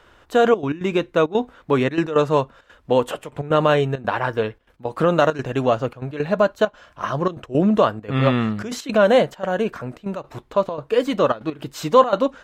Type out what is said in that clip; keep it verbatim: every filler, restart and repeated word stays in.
숫자를 올리겠다고 뭐 예를 들어서 뭐 저쪽 동남아에 있는 나라들 뭐 그런 나라들 데리고 와서 경기를 해봤자 아무런 도움도 안 되고요. 음. 그 시간에 차라리 강팀과 붙어서 깨지더라도 이렇게 지더라도